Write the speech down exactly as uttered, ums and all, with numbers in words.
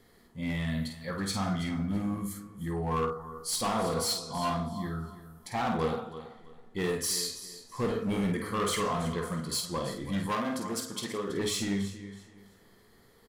And every time you move your stylus on your tablet, it's put moving the cursor on a different display. If you've run into this particular issue,